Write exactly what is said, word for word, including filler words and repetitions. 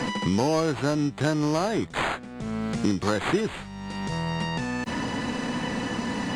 More than ten likes. Impressive.